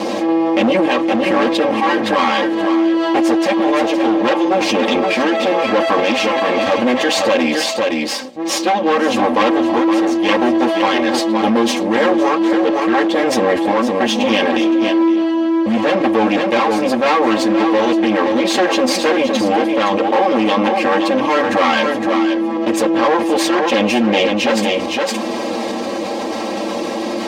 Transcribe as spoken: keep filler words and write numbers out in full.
and you have the Puritan hard drive. It's a technological revolution in Puritan, Reformation, and Covenanter studies. studies. Stillwater's Revival Books has gathered the finest, the most rare work of the Puritans and Reformed Christianity. We then devoted thousands of hours in developing a research and study tool found only on the Puritan hard drive. It's a powerful search engine made just, just